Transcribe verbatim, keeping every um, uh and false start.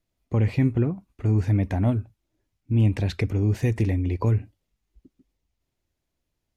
Por ejemplo, produce metanol, mientras que produce etilenglicol.